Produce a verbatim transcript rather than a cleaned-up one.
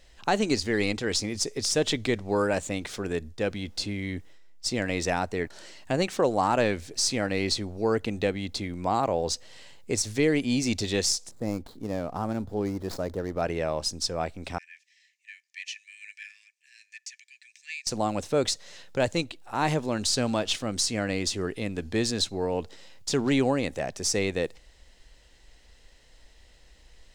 I think it's very interesting. It's it's such a good word, I think, for the W two C R N As out there. And I think for a lot of C R N As who work in W two models, it's very easy to just think, you know, I'm an employee just like everybody else, and so I can kind of, you know, bitch and moan about uh, the typical complaints along with folks. But I think I have learned so much from C R N As who are in the business world to reorient that, to say that